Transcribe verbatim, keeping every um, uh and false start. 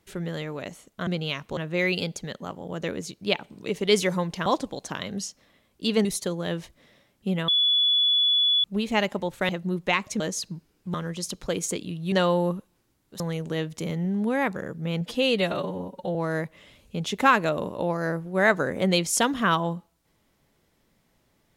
familiar with um, Minneapolis on a very intimate level, whether it was, yeah, if it is your hometown multiple times, even who still live, you know, we've had a couple of friends have moved back to us, or just a place that you, you know, only lived in wherever, Mankato or in Chicago or wherever, and they've somehow